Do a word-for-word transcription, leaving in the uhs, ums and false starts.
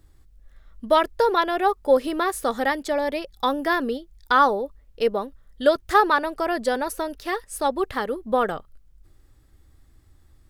ବର୍ତ୍ତମାନର କୋହିମା ସହରାଞ୍ଚଳରେ ଅଙ୍ଗାମୀ, ଆଓ ଏବଂ ଲୋଥାମାନଙ୍କର ଜନସଂଖ୍ୟା ସବୁଠାରୁ ବଡ଼ ।